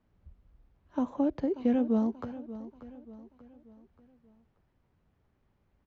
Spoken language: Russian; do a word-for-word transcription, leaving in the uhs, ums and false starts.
охота и рыбалка